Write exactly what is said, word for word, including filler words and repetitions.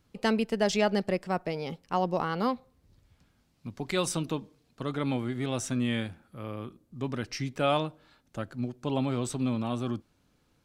Tam by teda žiadne prekvapenie, alebo áno? No pokiaľ som to programové vyhlásenie e, dobre čítal, tak podľa môjho osobného názoru